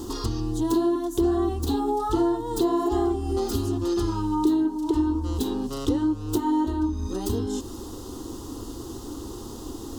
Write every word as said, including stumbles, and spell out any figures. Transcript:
Just like the one I used to know. Doop doop doop da doop. When it's